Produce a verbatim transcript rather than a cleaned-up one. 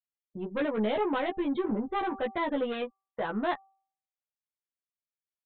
இவ்வளவு நேரம் மழை பெஞ்சும் மின்சாரம் கட் ஆகலையே. செம்ம.